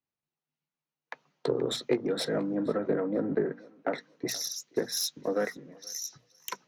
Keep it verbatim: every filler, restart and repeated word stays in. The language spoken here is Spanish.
Todos ellos eran miembros de la Unión de Artistes Modernes.